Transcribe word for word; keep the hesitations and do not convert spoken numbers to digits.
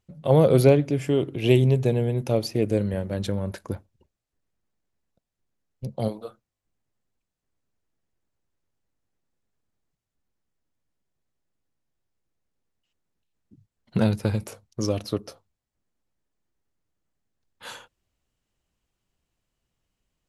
Ama özellikle şu reyini denemeni tavsiye ederim yani. Bence mantıklı. Oldu. Evet, evet. Zart zurt.